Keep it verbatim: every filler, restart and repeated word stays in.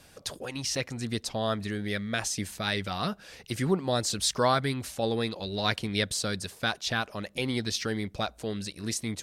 twenty seconds of your time to do me a massive favor. If you wouldn't mind subscribing, following, or liking the episodes of Fat Chat on any of the streaming platforms that you're listening to